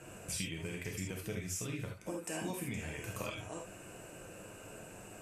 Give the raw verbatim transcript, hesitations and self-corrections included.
تشيل ذلك في دفتره الصغير وفي النهاية قال